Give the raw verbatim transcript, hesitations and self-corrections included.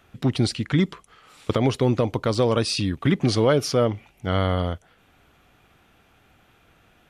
путинский клип, потому что он там показал Россию. Клип называется